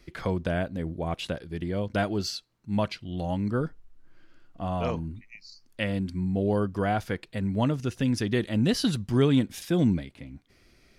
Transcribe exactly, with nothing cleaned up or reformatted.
code that and they watch that video. That was much longer um, oh, and more graphic. And one of the things they did, and this is brilliant filmmaking,